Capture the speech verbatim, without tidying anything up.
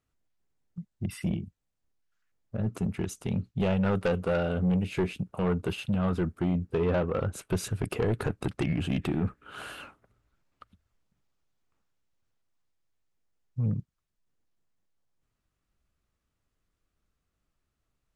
You see. That's interesting. Yeah, I know that the miniature sch- or the Schnauzer breed, they have a specific haircut that they usually do. Mm.